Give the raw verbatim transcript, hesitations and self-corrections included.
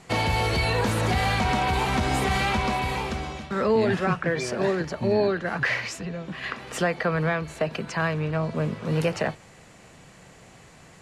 We're old yeah. rockers, yeah. old, yeah. old rockers, you know. It's like coming around the second time, you know, when, when you get to that